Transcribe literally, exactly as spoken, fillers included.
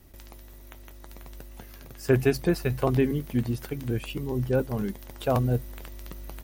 Cette espèce est endémique du district de Shimoga dans le Karnataka.